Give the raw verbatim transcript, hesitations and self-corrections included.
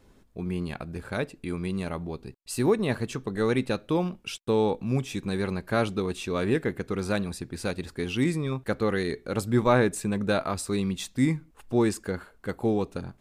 Умение отдыхать и умение работать. Сегодня я хочу поговорить о том, что мучает, наверное, каждого человека, который занялся писательской жизнью, который разбивается иногда о свои мечты в поисках какого-то